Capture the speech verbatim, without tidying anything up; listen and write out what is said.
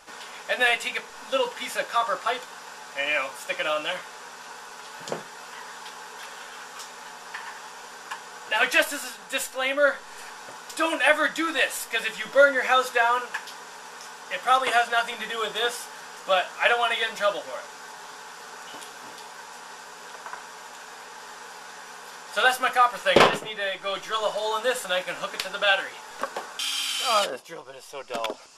And then I take a little piece of copper pipe and, you know, stick it on there. Now, just as a disclaimer, don't ever do this, because if you burn your house down, it probably has nothing to do with this, but I don't want to get in trouble for it. So that's my copper thing. I just need to go drill a hole in this and I can hook it to the battery. Oh, this drill bit is so dull.